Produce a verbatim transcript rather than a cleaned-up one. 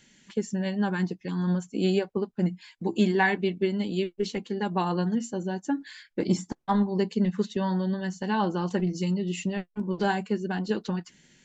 kesimlerin de bence planlaması iyi yapılıp hani bu iller birbirine iyi bir şekilde bağlanırsa zaten İstanbul'daki nüfus yoğunluğunu mesela azaltabileceğini düşünüyorum. Bu da herkesi bence otomatik